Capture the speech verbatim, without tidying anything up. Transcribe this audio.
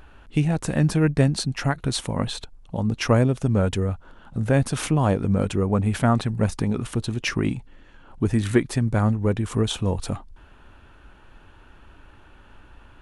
He had to enter a dense and trackless forest on the trail of the murderer, and there to fly at the murderer when he found him resting at the foot of a tree, with his victim bound ready for a slaughter.